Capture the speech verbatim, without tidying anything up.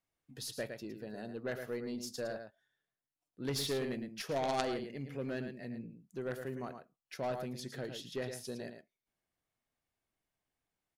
perspective, and, and the referee needs to listen and try and implement, and the referee might try things the coach suggests, and it